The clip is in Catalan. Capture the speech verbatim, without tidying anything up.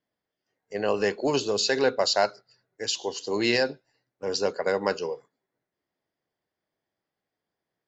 En el decurs del segle passat es construïren les del carrer Major.